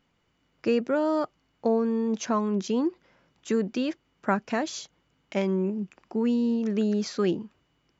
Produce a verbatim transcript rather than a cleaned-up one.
Gabriel Oon Chong Jin Judith Prakash and Gwee Li Sui